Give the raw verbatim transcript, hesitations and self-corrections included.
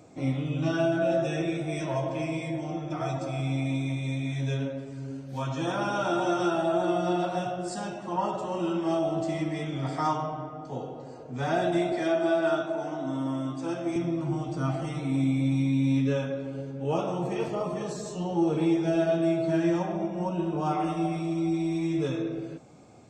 إلا لديه رقيب عتيد وجاءت سكرة الموت بالحق ذلك ما كنت منه تحيد ونفخ في الصور ذلك يوم الوعيد